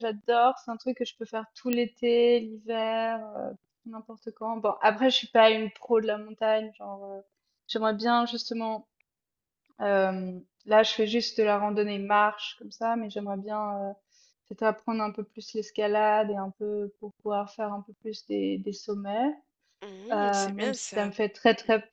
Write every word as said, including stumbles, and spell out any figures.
j'adore. C'est un truc que je peux faire tout l'été, l'hiver, euh, n'importe quand. Bon, après, je suis pas une pro de la montagne. Genre, euh, j'aimerais bien justement. euh, Là, je fais juste de la randonnée marche comme ça, mais j'aimerais bien euh, peut-être apprendre un peu plus l'escalade et un peu pour pouvoir faire un peu plus des, des sommets. Mhm, Euh, c'est bien même si ça ça. me fait très très